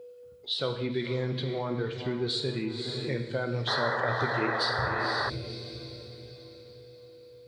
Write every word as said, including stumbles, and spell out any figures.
So he began to wander through the cities and found himself at the gates.